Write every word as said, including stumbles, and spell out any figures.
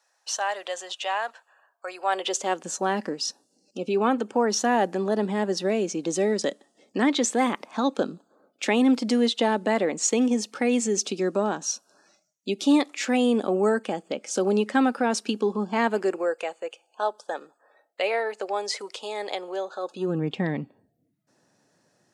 Assad who does his job, or you want to just have the slackers? If you want the poor Assad, then let him have his raise. He deserves it. Not just that, help him. Train him to do his job better and sing his praises to your boss. You can't train a work ethic, so when you come across people who have a good work ethic, help them. They are the ones who can and will help you in return.